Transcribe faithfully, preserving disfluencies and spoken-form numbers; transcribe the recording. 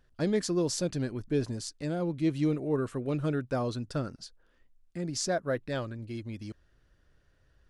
I mix a little sentiment with business, and I will give you an order for one hundred thousand tons. And he sat right down and gave me the